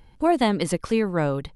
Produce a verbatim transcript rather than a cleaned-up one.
Before them is a clear road.